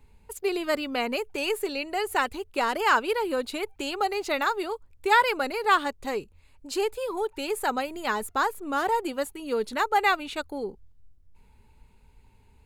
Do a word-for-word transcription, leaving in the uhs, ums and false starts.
Gas delivery મેને તે cylinder સાથે ક્યારે આવી રહ્યો છે તે મને જણાવ્યું ત્યારે મને રાહત થઈ, જેથી હું તે સમયની આસપાસ મારા દિવસની યોજના બનાવી શકું.